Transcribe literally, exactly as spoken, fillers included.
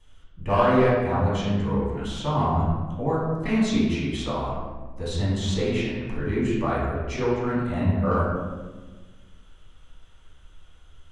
Darya Alexandrovna saw, or fancied she saw, the sensation produced by her children and her.